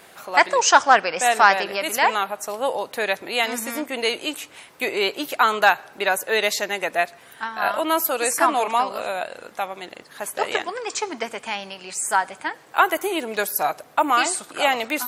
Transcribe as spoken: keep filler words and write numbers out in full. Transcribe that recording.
Hətta uşaqlar belə istifadə edə bilər. Heç bir narahatçılığı o törətmir. Yəni sizin gündə ilk ilk anda biraz öyrəşənə qədər. Ondan sonra isə normal davam edir xəstə. Doktor, bunu neçə müddətə təyin edirsiniz adətən? Adətən iyirmi dörd saat. Amma yəni bir